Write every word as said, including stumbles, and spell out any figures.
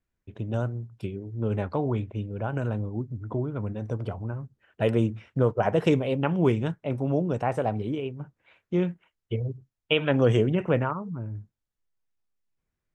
thì nên kiểu người nào có quyền thì người đó nên là người quyết định cuối, và mình nên tôn trọng nó. Tại vì ngược lại, tới khi mà em nắm quyền á, em cũng muốn người ta sẽ làm vậy với em á, chứ kiểu em là người hiểu nhất về nó mà.